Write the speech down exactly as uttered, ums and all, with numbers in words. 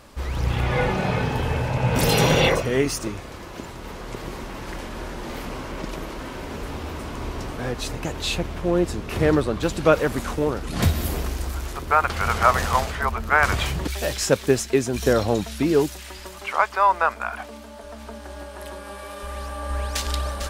Tasty. Reg, they got checkpoints and cameras on just about every corner. That's the benefit of having home field advantage. Except this isn't their home field. Try telling them that.